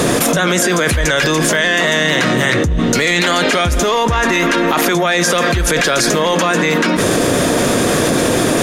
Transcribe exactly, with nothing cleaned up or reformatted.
Tell me see weapon I do friend. Me not trust nobody. I feel wise up, you feel trust nobody.